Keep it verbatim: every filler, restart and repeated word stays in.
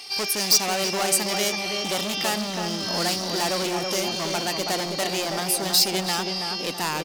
Jotzen Sabadellgoa izan ere, Gernikan orain laurogei urte bombardaketaren berri eman zuen sirena eta